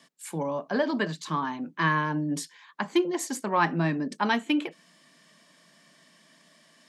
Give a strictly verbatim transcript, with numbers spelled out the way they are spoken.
for a little bit of time. And I think this is the right moment. And I think it